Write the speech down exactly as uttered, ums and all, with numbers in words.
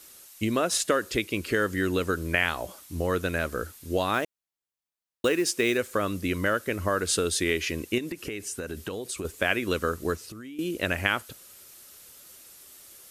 You must start taking care of your liver now more than ever. Why? Latest data from the American Heart Association indicates that adults with fatty liver were three and a half